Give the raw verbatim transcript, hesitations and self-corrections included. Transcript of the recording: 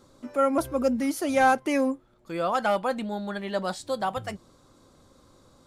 Pero mas maganda yung sa yate, oh. Kaya ka, dapat pala di mo muna nilabas to. Dapat